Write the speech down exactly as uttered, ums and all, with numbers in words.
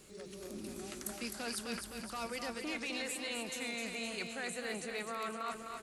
Because we've, we've got rid of it. You've been listening to the President of Iran,